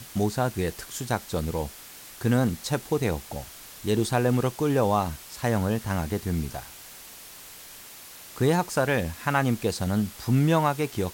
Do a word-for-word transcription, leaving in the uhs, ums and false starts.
모사드의 특수작전으로 그는 체포되었고 예루살렘으로 끌려와 사형을 당하게 됩니다. 그의 학살을 하나님께서는 분명하게 기억